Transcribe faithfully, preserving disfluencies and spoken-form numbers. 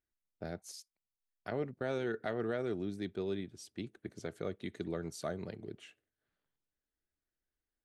That's I would rather I would rather lose the ability to speak because I feel like you could learn sign language.